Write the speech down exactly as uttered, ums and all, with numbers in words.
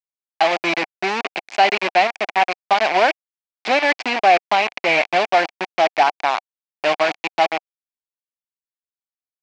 That will be your two exciting events and having fun at work. Join our team by applying today at no varsity club dot com. No Varsity Club